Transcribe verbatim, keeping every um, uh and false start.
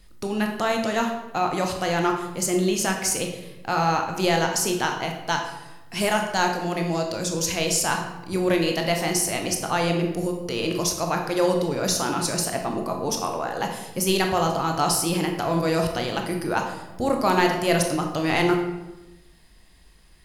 tunnetaitoja äh, johtajana ja sen lisäksi äh, vielä sitä, että herättääkö monimuotoisuus heissä juuri niitä defenssejä, mistä aiemmin puhuttiin, koska vaikka joutuu joissain asioissa epämukavuusalueelle. Ja siinä palataan taas siihen, että onko johtajilla kykyä purkaa näitä tiedostamattomia ennak-